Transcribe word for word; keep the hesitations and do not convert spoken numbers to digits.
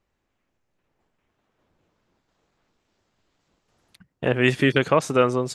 Ja, wie, wie viel kostet denn sonst?